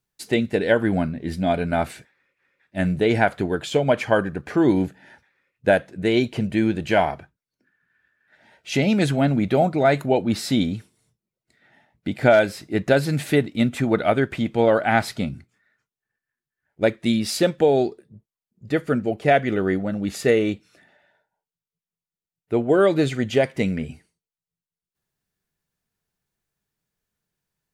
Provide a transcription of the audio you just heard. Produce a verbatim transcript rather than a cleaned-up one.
think that everyone is not enough, and they have to work so much harder to prove that they can do the job. Shame is when we don't like what we see because it doesn't fit into what other people are asking. Like the simple, different vocabulary when we say, the world is rejecting me.